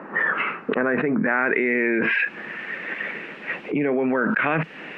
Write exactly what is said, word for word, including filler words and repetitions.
And I think that is, you know, when we're constantly